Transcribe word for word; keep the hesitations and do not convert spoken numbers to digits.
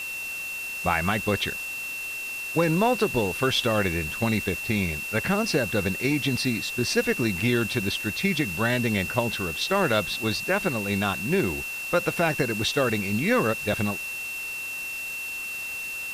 by Mike Butcher. When Multiple first started in twenty fifteen, the concept of an agency specifically geared to the strategic branding and culture of startups was definitely not new, but the fact that it was starting in Europe definitely